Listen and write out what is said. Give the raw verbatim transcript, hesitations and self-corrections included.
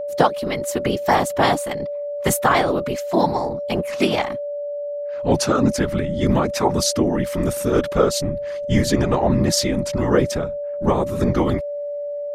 documents would be first person. The style would be formal and clear. Alternatively, you might tell the story from the third person using an omniscient narrator rather than going